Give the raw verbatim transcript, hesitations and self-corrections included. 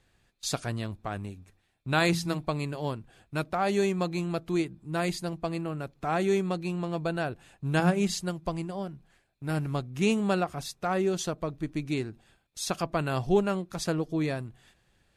sa kanyang panig. Nais ng Panginoon na tayo'y maging matuwid. Nais ng Panginoon na tayo'y maging mga banal. Nais ng Panginoon na maging malakas tayo sa pagpipigil sa kapanahonang kasalukuyan